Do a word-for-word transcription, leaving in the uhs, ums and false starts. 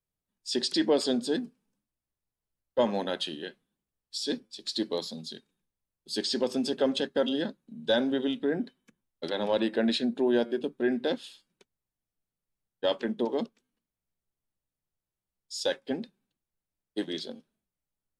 Sixty percent से कम होना चाहिए, इससे सिक्सटी परसेंट से सिक्सटी परसेंट से कम चेक कर लिया, देन वी विल प्रिंट। अगर हमारी कंडीशन ट्रू हो जाती है तो प्रिंट एफ, क्या प्रिंट होगा, सेकंड डिवीजन।